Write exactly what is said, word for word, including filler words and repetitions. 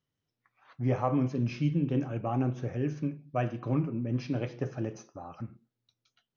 Wir haben uns entschieden, den Albanern zu helfen, weil die Grund- und Menschenrechte verletzt waren.